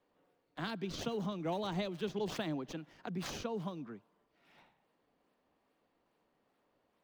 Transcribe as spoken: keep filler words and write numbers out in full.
And I'd be so hungry. All I had was just a little sandwich, and I'd be so hungry.